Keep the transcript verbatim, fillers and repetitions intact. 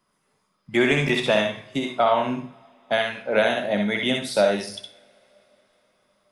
During this time, he owned and ran a medium-sized